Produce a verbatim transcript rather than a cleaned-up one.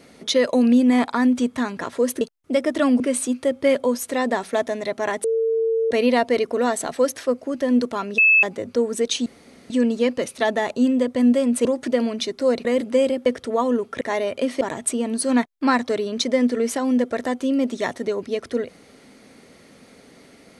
Ce o mină antitank a fost de către un găsită pe o stradă aflată în reparație. Acoperirea periculoasă a fost făcută în după amiaza de douăzeci iunie pe strada Independenței. Grup de muncitori verde efectuau lucrări care efectuație în zonă. Martorii incidentului s-au îndepărtat imediat de obiectul